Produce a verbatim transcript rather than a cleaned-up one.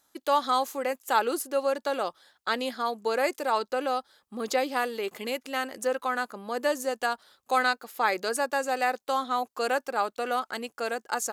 तो हांव फुडें चालूच दवरतलों आनी हांव बरयत रावतलों म्हज्या ह्या लेखणेंतल्यान जर कोणाक मदत जाता कोणाक फायदो जाता जाल्यार तो हांव करत रावतलों आनी करत आसां